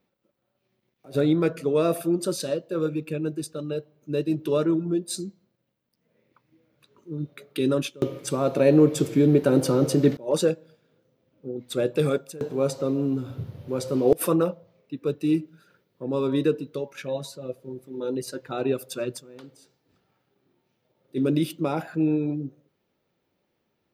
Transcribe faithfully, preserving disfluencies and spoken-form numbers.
Also immer klar auf unserer Seite, aber wir können das dann nicht, nicht in Tore ummünzen. Und gehen anstatt zwei drei null zu führen mit eins eins in die Pause. Und zweite Halbzeit war es dann, war es dann offener, die Partie. Haben aber wieder die Top-Chance von, von Mani Sakkari auf zwei zu eins. Die wir nicht machen,